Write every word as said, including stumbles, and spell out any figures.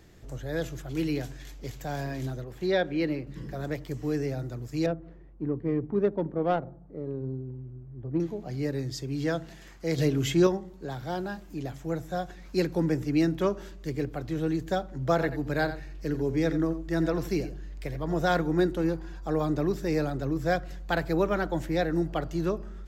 Posee su familia, está en Andalucía, viene cada vez que puede a Andalucía, y lo que pude comprobar el domingo, ayer en Sevilla, es la ilusión, las ganas y la fuerza y el convencimiento de que el Partido Socialista va a recuperar el gobierno de Andalucía, que le vamos a dar argumentos a los andaluces y a las andaluzas para que vuelvan a confiar en un partido